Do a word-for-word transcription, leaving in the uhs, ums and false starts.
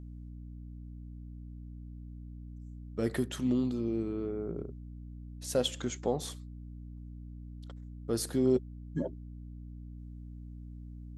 bah, que tout le monde euh, sache ce que je pense. Parce que